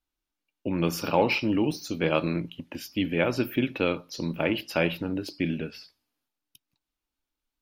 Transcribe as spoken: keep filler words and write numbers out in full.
Um das Rauschen loszuwerden, gibt es diverse Filter zum Weichzeichnen des Bildes.